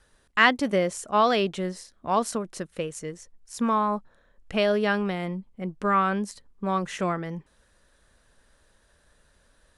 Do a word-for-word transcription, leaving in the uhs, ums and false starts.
Add to this all ages, all sorts of faces, small, pale young men, and bronzed longshoremen.